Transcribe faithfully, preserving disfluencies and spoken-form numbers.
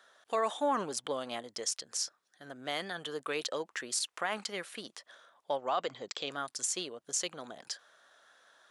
for a horn was blowing at a distance, and the men under the great oak tree sprang to their feet, while Robin Hood came out to see what the signal meant.